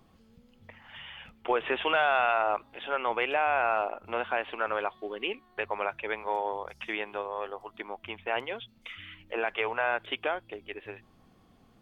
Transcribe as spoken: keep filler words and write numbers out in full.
Pues es una es una novela, no deja de ser una novela juvenil, de como las que vengo escribiendo en los últimos quince años, en la que una chica que quiere ser